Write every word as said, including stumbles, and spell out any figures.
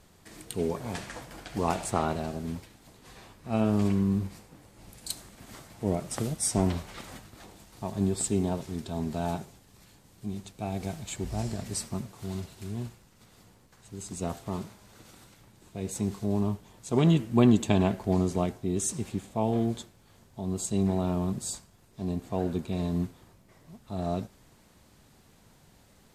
or right side out of me. Um, Alright, so that's some. Um, oh, and you'll see now that we've done that, we need to bag out, actual bag out this front corner here. So this is our front facing corner. So when you when you turn out corners like this, if you fold on the seam allowance and then fold again, uh,